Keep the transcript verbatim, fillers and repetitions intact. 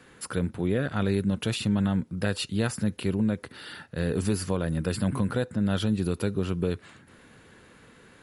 skrępuje, ale jednocześnie ma nam dać jasny kierunek wyzwolenia, dać nam konkretne narzędzie do tego, żeby